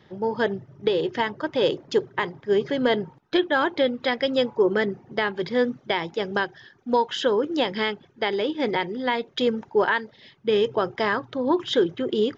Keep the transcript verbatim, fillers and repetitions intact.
mô hình để fan có thể chụp ảnh cưới với mình. Trước đó trên trang cá nhân của mình, Đàm Vĩnh Hưng đã dằn mặt một số nhãn hàng đã lấy hình ảnh livestream của anh để quảng cáo thu hút sự chú ý